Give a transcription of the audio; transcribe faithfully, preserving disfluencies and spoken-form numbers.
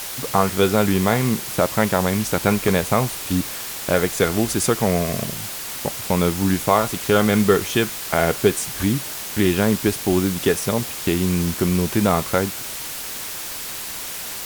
en le faisant lui-même, ça prend quand même certaines connaissances. Puis avec Cerveau, c'est ça qu'on, bon, qu'on a voulu faire, c'est créer un membership à petit prix, puis les gens ils puissent poser des questions, puis qu'il y ait une communauté d'entraide.